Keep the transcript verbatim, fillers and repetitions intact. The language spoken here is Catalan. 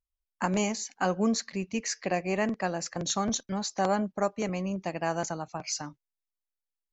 A més, alguns crítics cregueren que les cançons no estaven pròpiament integrades a la farsa.